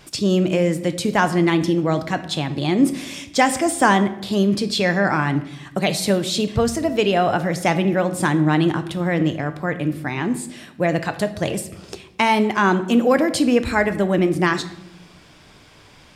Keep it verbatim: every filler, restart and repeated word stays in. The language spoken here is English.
team is the two thousand nineteen World Cup champions. Jessica's son came to cheer her on. Okay, so she posted a video of her seven-year-old son running up to her in the airport in France, where the cup took place. And um, in order to be a part of the women's national